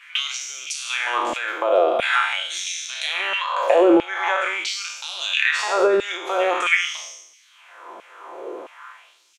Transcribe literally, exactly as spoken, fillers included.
Ale mohli udělat druhý díl, ale ještě na to není úplně hotový.